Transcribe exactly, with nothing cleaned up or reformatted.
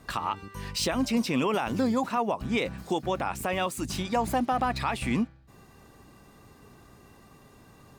卡。详情请浏览乐悠卡网页或拨打三一四七一三八八查询。